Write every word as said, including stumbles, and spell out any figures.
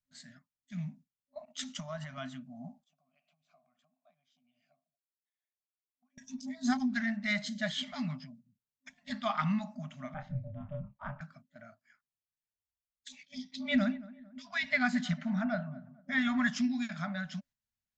있어요. 지금 엄청 좋아져가지고 지금 교통사고를 정말 열심히 해요. 그런 사람들한테 진짜 희망을 주고 근데 또 안 먹고 돌아가시는 분들은 안타깝더라고요. 국민은 누구한테 가서 제품 하나 줘. 이번에 중국에 가면